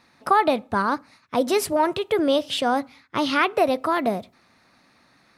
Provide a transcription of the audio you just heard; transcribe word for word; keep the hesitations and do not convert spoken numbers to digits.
Recorder, Pa. I just wanted to make sure I had the recorder.